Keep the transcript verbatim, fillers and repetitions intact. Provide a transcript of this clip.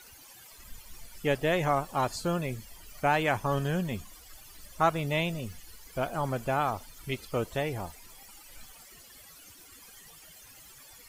Yadeha asuni vayahonuni, havineni va'elmadah mitzvoteha.